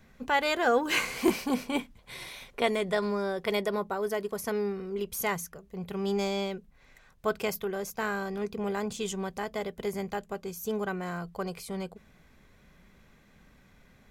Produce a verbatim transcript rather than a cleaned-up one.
Îmi pare rău că, ne dăm, că ne dăm o pauză, adică o să-mi lipsească. Pentru mine podcastul ăsta în ultimul an și jumătate a reprezentat poate singura mea conexiune cu